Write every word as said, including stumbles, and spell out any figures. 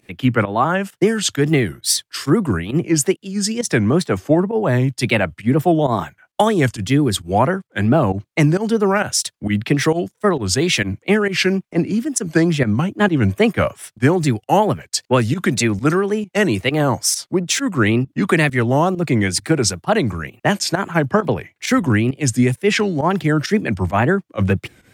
To keep it alive, there's good news. TruGreen is the easiest and most affordable way to get a beautiful lawn. All you have to do is water and mow, and they'll do the rest. Weed control, fertilization, aeration, and even some things you might not even think of. They'll do all of it, while you can do literally anything else. With TruGreen, you can have your lawn looking as good as a putting green. That's not hyperbole. TruGreen is the official lawn care treatment provider of the